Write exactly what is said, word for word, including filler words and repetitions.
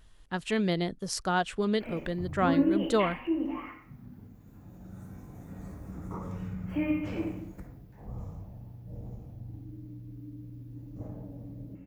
After a minute, the Scotch woman opened the drawing room door.